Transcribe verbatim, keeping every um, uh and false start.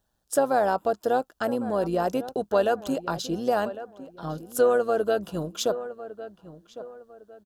च वेळापत्रक आनी मर्यादीत उपलब्धी आशिल्ल्यान हांव चड वर्ग घेवंक शक